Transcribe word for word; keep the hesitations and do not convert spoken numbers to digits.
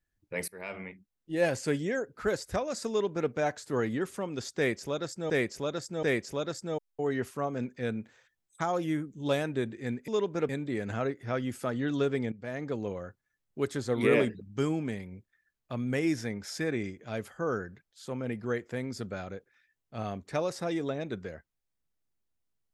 Thanks for having me. Yeah. So you're Chris, tell us a little bit of backstory. You're from the States. Let us know States. Let us know States. Let us know where you're from and, and how you landed in a little bit of India and how do, how you found you're living in Bangalore, which is a yeah. really booming, amazing city. I've heard so many great things about it. Um, tell us how you landed there.